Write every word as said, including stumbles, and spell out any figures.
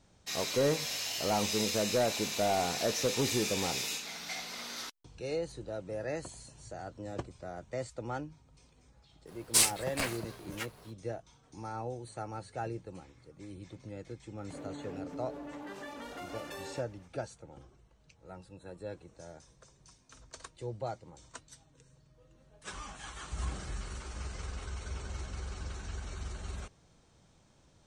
Oke, langsung saja kita eksekusi teman. Oke, sudah beres, saatnya kita tes teman. Jadi kemarin unit ini tidak mau sama sekali teman. Jadi hidupnya itu cuma stasioner tok, tidak bisa digas teman. Langsung saja kita coba teman.